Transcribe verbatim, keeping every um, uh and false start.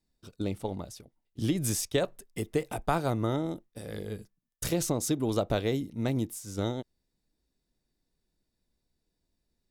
l'information. Les disquettes étaient apparemment euh, très sensibles aux appareils magnétisants.